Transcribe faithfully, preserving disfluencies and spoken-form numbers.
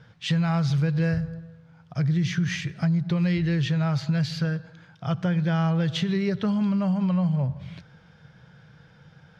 že nás vede a když už ani to nejde, že nás nese a tak dále. Čili je toho mnoho, mnoho.